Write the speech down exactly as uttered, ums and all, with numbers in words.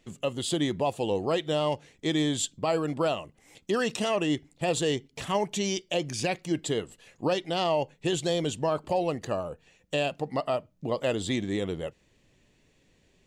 of the city of Buffalo. Right now, it is Byron Brown. Erie County has a county executive. Right now, his name is Mark Poloncarz. At, uh, well, add a Z to the end of that.